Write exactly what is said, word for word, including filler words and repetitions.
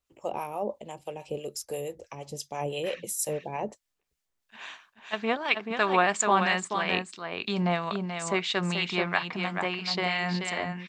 put out and I feel like it looks good, I just buy it. It's so bad. I feel like I feel the like worst the one worst is one like, is like you know, you know social media social recommendations, recommendations and